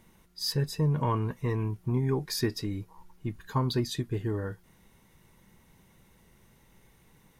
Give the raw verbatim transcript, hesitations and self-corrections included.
Setting on in New York City, he becomes a superhero.